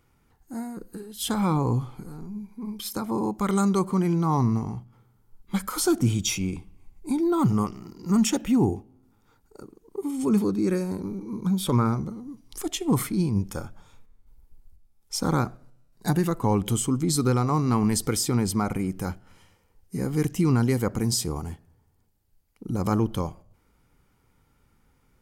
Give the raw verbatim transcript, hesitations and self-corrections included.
Uh, ciao, uh, stavo parlando con il nonno. Ma cosa dici? Il nonno non c'è più. Uh, volevo dire, insomma, facevo finta. Sara aveva colto sul viso della nonna un'espressione smarrita e avvertì una lieve apprensione. La valutò.